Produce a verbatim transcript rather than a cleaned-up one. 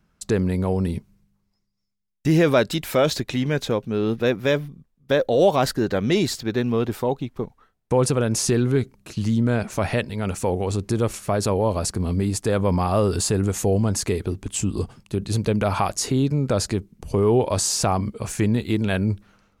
stemning oveni. Det her var dit første klimatopmøde. Hvad, hvad, hvad overraskede dig mest ved den måde, det foregik på? I forhold til, hvordan selve klimaforhandlingerne foregår, så det, der faktisk overraskede mig mest, det er, hvor meget selve formandskabet betyder. Det er ligesom dem, der har teten, der skal prøve at, sammen, at finde en eller anden